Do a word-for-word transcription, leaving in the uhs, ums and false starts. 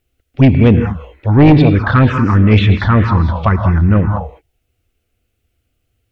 We win. Marines are the constant our nation counts on to fight the unknown.